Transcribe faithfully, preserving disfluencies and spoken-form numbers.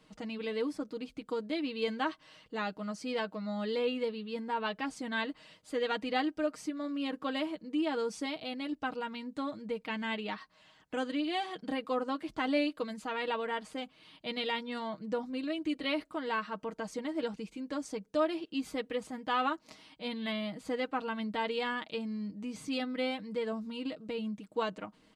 sostenible de uso turístico de viviendas, la conocida como Ley de Vivienda Vacacional, se debatirá el próximo miércoles, día doce, en el Parlamento de Canarias. Rodríguez recordó que esta ley comenzaba a elaborarse en el año dos mil veintitrés con las aportaciones de los distintos sectores y se presentaba en la sede parlamentaria en diciembre de dos mil veinticuatro.